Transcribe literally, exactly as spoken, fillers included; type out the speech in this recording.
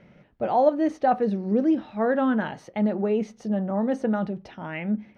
But all of this stuff is really hard on us, and it wastes an enormous amount of time